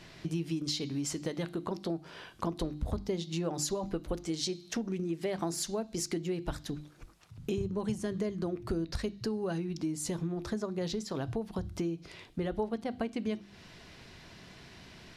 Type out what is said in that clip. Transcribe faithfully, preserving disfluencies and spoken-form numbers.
divine chez lui, c'est-à-dire que quand on, quand on protège Dieu en soi, on peut protéger tout l'univers en soi, puisque Dieu est partout. Et Maurice Zindel, donc, très tôt, a eu des sermons très engagés sur la pauvreté, mais la pauvreté n'a pas été bien